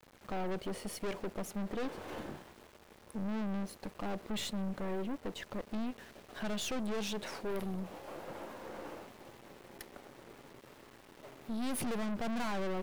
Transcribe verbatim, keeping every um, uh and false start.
такая вот, если сверху посмотреть, она у нас такая пышненькая юбочка и хорошо держит форму. Если вам понравилась